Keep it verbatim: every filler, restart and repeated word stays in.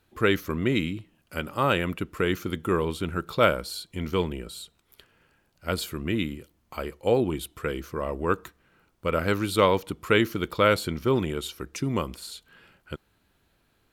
pray for me, and I am to pray for the girls in her class in Vilnius. As for me, I always pray for our work, but I have resolved to pray for the class in Vilnius for two months,